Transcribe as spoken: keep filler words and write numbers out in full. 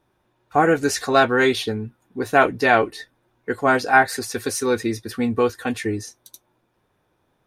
Part of this collaboration, without doubt, requires access to facilities between both countries.